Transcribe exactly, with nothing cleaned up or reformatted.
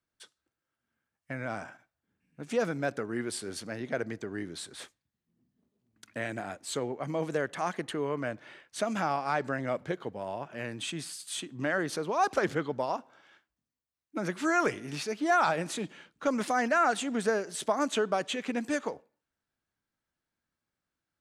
And uh, if you haven't met the Revises, man, you got to meet the Revises. And uh, so I'm over there talking to them, and somehow I bring up pickleball, and she's, she, Mary says, well, I play pickleball. And I was like, really? And she's like, yeah. And she, come to find out, she was uh, sponsored by Chicken and Pickle.